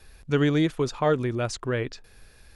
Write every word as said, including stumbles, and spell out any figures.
The relief was hardly less great.